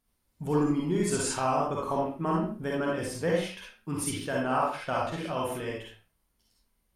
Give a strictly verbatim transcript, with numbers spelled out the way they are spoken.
Voluminöses Haar bekommt man, wenn man es wäscht und sich danach statisch auflädt.